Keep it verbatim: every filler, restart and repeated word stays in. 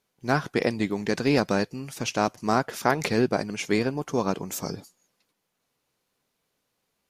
Nach Beendigung der Dreharbeiten verstarb Mark Frankel bei einem schweren Motorradunfall.